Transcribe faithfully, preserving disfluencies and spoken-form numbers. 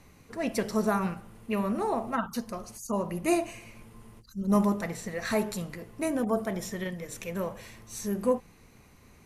一応登山用の、まあ、ちょっと装備であの登ったりするハイキングで登ったりするんですけど、すごく